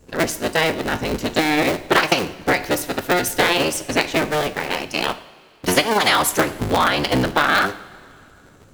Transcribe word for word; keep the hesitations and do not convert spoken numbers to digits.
the rest of the day with nothing to do. But I think breakfast for the first date is actually a really great idea. Does anyone else drink wine in the bar?